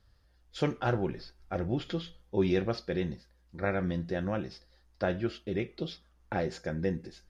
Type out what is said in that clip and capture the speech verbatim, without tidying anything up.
Son árboles, arbustos o hierbas perennes, raramente anuales; tallos erectos a escandentes.